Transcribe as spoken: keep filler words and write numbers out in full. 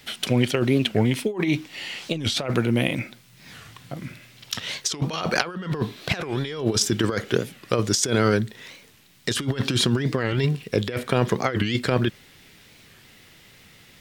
twenty thirty and twenty forty in the cyber domain. Um, so, Bob, I remember Pat O'Neill was the director of the center, and as we went through some rebranding at DEF CON from R D E COM to